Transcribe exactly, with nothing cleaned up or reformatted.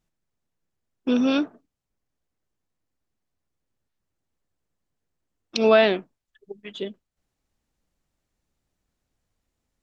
Mhm. Ouais, gros budget.